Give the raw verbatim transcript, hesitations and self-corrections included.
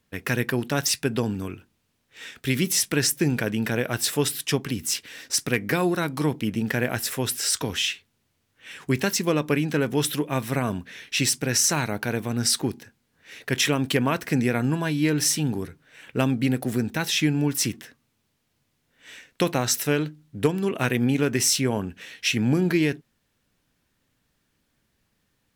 care căutați pe Domnul. Priviți spre stânca din care ați fost ciopliți, spre gaura gropii din care ați fost scoși. Uitați-vă la părintele vostru Avram și spre Sara care v-a născut, căci l-am chemat când era numai el singur, l-am binecuvântat și înmulțit. Tot astfel, Domnul are milă de Sion și mângâie